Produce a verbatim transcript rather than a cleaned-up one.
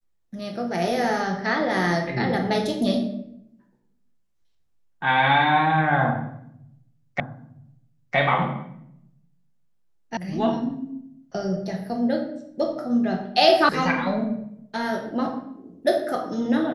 Nghe có vẻ ờ, khá là khá là magic nhỉ? À, cái bóng. À, Đúng cái không? bóng. Ừ, chặt không đứt, bút không rời. Ê không Tại không. sao? Ờ, bóng đứt không, nó